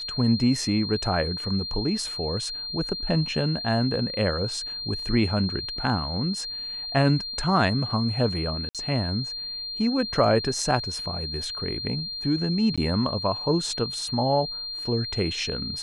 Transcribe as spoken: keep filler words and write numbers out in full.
Twin D C retired from the police force with a pension and an heiress with three hundred pounds, and time hung heavy on his hands. He would try to satisfy this craving through the medium of a host of small flirtations,